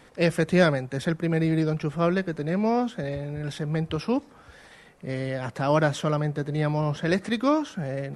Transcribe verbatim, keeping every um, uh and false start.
Efectivamente, es el primer híbrido enchufable que tenemos en el segmento S U V. Eh, hasta ahora solamente teníamos eléctricos, eh,